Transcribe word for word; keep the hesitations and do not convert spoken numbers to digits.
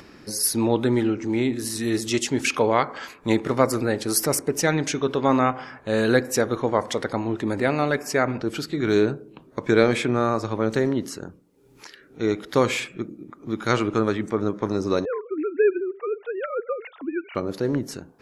z młodymi ludźmi, z, z dziećmi w szkołach i prowadzę zajęcia. Została specjalnie przygotowana lekcja wychowawcza, taka multimedialna lekcja. Te wszystkie gry opierają się na zachowaniu tajemnicy. Ktoś każe wykonywać im pewne, pewne zadania w tajemnicy.